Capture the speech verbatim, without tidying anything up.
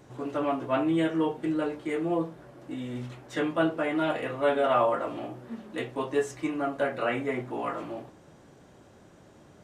కొంతమంది one year లో పిల్లలకి ఏమో ఈ చెంపల పైన ఎర్రగా రావడము, లేకపోతే స్కిన్ అంతా డ్రై అయిపోవడము,